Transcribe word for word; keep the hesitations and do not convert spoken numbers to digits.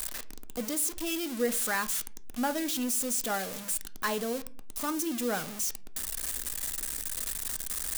A dissipated riffraff, mother's useless darlings, idle, clumsy drones.